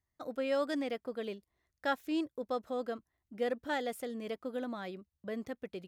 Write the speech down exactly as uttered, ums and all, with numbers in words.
ഉപയോഗനിരക്കുകളിൽ caffeine ഉപഭോഗം ഗർഭഅലസൽ നിരക്കുകളുമായും ബന്ധപ്പെട്ടിരിക്കുന്നു.